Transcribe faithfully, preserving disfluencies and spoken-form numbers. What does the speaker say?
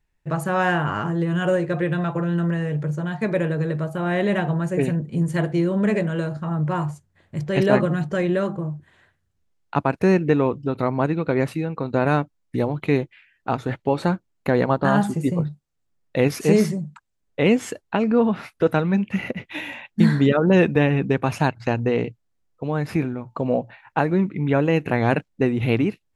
Pasaba a Leonardo DiCaprio, no me acuerdo el nombre del personaje, pero lo que le pasaba a él era como esa Sí, incen- incertidumbre que no lo dejaba en paz. Estoy loco, no exacto. estoy loco. Aparte de, de lo, lo traumático que había sido encontrar a, digamos que, a su esposa que había matado a Ah, sus sí, sí. hijos. Es, Sí, es, sí. es algo totalmente inviable de, de pasar, o sea, de, ¿cómo decirlo? Como algo in- inviable de tragar, de digerir